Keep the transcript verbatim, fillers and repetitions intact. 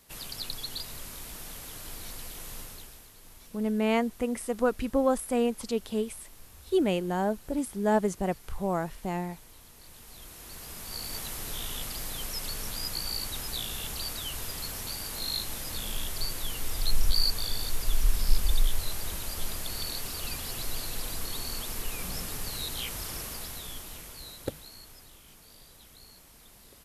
When a man thinks of what people will say in such a case, he may love, but his love is but a poor affair.